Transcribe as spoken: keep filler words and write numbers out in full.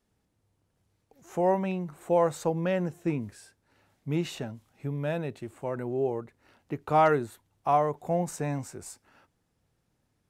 forming for so many things: mission, humanity for the world, the charism, our consensus,